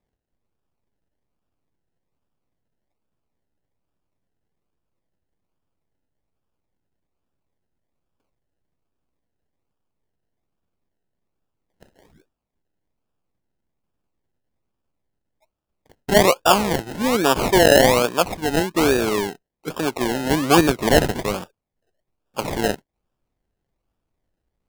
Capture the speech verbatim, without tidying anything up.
Claro, ah, bien, hacia, básicamente, es como que muy, muy natural, o sea, así es.